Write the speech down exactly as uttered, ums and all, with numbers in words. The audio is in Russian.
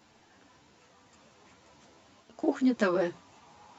кухня тв